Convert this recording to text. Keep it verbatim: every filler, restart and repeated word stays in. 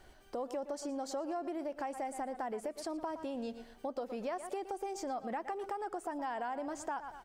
東京都心の商業ビルで開催されたレセプションパーティーに元フィギュアスケート選手の村上佳菜子さんが現れました。